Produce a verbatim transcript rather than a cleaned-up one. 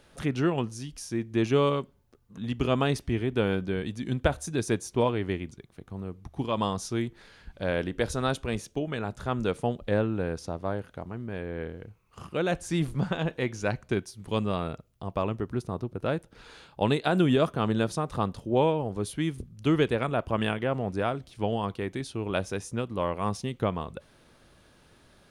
D'entrée de jeu, on le dit que c'est déjà librement inspiré de, de... Il dit une partie de cette histoire est véridique. Fait qu'on a beaucoup romancé euh, les personnages principaux, mais la trame de fond, elle, euh, s'avère quand même euh, relativement exacte. Tu pourras en, en parler un peu plus tantôt peut-être. On est à New York en dix-neuf cent trente-trois. On va suivre deux vétérans de la Première Guerre mondiale qui vont enquêter sur l'assassinat de leur ancien commandant.